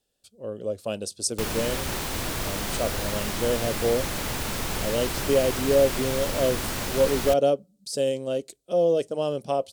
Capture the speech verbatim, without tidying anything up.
or like find a specific brand. Um, shopping online is very helpful. I liked the idea of being of what we brought up, saying like, oh, like the mom and pop